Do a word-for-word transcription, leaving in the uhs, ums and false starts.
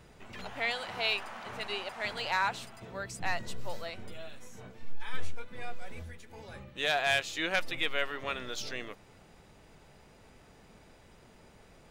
Apparently, hey, Infinity, apparently Ash works at Chipotle. Yes. Ash, hook me up. I need free Chipotle. Yeah, Ash, you have to give everyone in the stream a